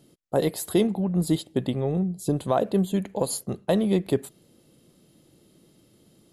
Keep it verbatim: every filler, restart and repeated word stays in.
Bei extrem guten Sichtbedingungen sind weit im Südosten einige Gipfel